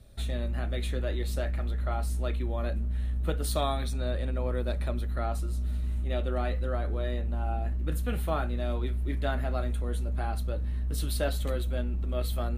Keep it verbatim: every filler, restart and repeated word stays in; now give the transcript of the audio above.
and make sure that your set comes across like you want it, and put the songs in, the, in an order that comes across as, you know, the right the right way. And uh, but it's been fun. You know, we've we've done headlining tours in the past, but the Obsessed tour has been the most fun.